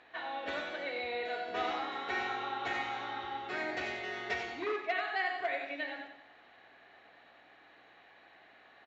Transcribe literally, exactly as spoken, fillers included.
You got that breaking up.